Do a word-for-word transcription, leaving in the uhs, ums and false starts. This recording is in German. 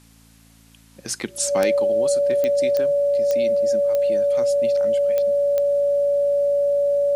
Es gibt zwei große Defizite, die Sie in diesem Papier fast nicht ansprechen.